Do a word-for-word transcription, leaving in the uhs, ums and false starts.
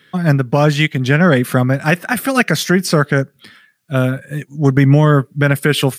and the buzz you can generate from it. I, I feel like a street circuit uh, it would be more beneficial